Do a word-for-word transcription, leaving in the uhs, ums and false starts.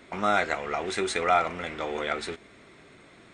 咁啊就扭少少啦，咁令到佢有少